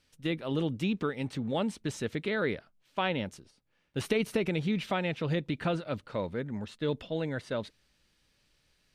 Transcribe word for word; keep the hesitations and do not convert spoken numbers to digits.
dig a little deeper into one specific area, finances. The state's taken a huge financial hit because of COVID, and we're still pulling ourselves